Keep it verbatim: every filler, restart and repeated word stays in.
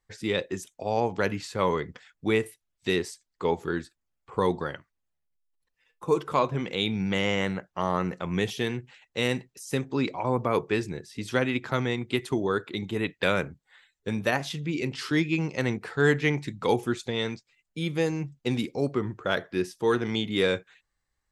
Garcia is already showing with this Gophers program. Coach called him a man on a mission and simply all about business. He's ready to come in, get to work, and get it done. And that should be intriguing and encouraging to Gophers fans, even in the open practice for the media.